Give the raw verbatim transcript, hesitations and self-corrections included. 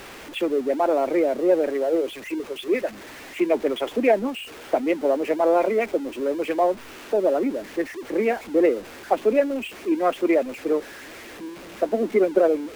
hecho de llamar a la ría Ría de Ribadeos, si así lo consideran, sino que los asturianos también podamos llamar a la ría como se lo hemos llamado toda la vida, que es Ría de Leo. Asturianos y no asturianos, pero tampoco quiero entrar en,